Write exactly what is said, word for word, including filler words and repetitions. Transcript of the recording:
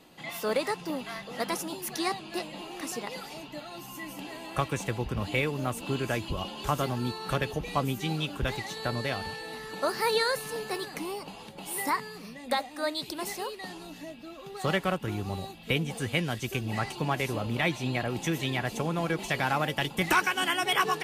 それだと私に付き合ってかしら。かくして僕の平穏なスクールライフはただのみっかで木っ端みじんに砕け散ったのである。おはよう新谷くん。さあ学校に行きましょう。それからというもの、連日変な事件に巻き込まれるは未来人やら宇宙人やら超能力者が現れたりってバカの斜めな僕